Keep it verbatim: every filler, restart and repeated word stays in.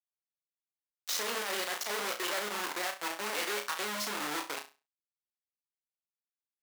Zer nabigatzaile erabili behar dugun ere agintzen digute.